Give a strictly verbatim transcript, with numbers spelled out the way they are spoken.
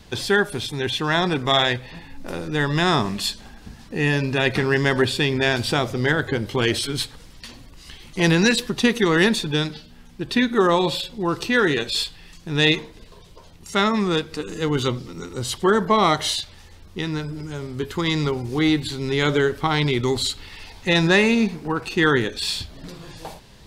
the surface, and they're surrounded by uh, their mounds. And I can remember seeing that in South America in places. And in this particular incident, the two girls were curious, and they found that it was a, a square box in the, uh, between the weeds and the other pine needles, and they were curious.